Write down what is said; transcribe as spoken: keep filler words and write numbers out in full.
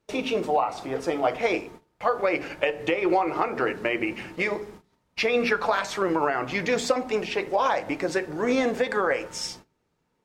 teaching philosophy. It's saying like, hey, partway at day one hundred maybe, you change your classroom around. You do something to shake. Why? Because it reinvigorates